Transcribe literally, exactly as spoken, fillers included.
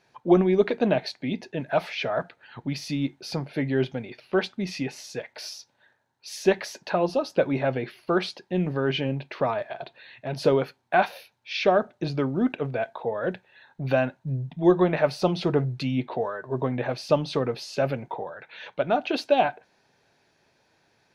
When we look at the next beat in F sharp, we see some figures beneath. First, we see a six. Six tells us that we have a first inversioned triad. And so if F sharp is the root of that chord, then we're going to have some sort of D chord. We're going to have some sort of seven chord. But not just that.